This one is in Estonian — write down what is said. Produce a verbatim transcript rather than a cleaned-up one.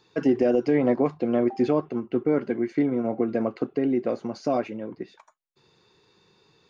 Adi teada töine kohtumine võttis ootamatu pöörde, kui filmimogul temalt hotellitoas massaaži nõudis.